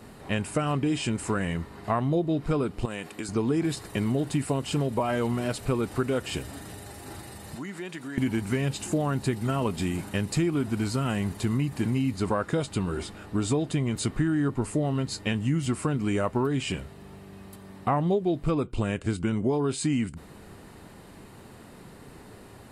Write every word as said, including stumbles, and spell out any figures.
and foundation frame, our mobile pellet plant is the latest in multifunctional biomass pellet production. We've integrated advanced foreign technology and tailored the design to meet the needs of our customers, resulting in superior performance and user-friendly operation. Our mobile pellet plant has been well received